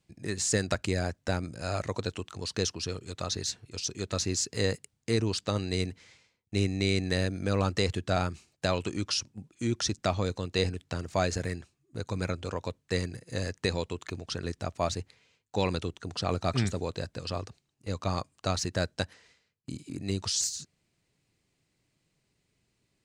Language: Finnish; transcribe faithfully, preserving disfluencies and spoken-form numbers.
sen takia, että rokotetutkimuskeskus, jota siis, jota siis edustan, niin, niin, niin me ollaan tehty tämä, tämä on ollut yksi, yksi taho, joka on tehnyt tämän Pfizerin komirantyrokotteen tehotutkimuksen, eli tämä faasi kolme tutkimuksen alle kaksitoistavuotiaiden osalta, joka taas sitä, että niin kuin